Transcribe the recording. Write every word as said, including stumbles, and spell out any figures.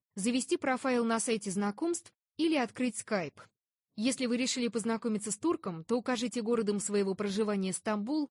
завести профайл на сайте знакомств или открыть скайп. Если вы решили познакомиться с турком, то укажите городом своего проживания Стамбул